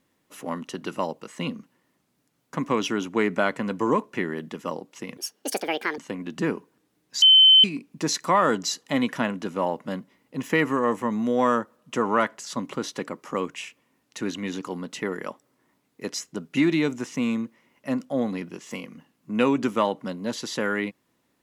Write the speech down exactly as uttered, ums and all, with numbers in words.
form to develop a theme. Composers way back in the Baroque period developed themes. It's just a very common thing to do. So he discards any kind of development in favor of a more direct, simplistic approach to his musical material. It's the beauty of the theme and only the theme. No development necessary.